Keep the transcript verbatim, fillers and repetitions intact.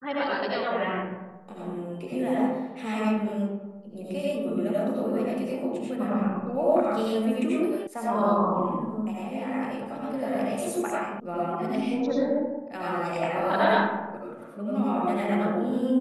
Hai bạn với nhau làm. Ừm, kiểu như là hai ừm, những cái người lớn tuổi và những cái cựu chiến binh họ cố họ chen phía trước ấy. Xong rồi Ồ, bạn thấy là có những cái lời lẽ xúc phạm gần đến ôi trời, ờ, nhà vợ thật á? đó. Đúng rồi, nên là nó cũng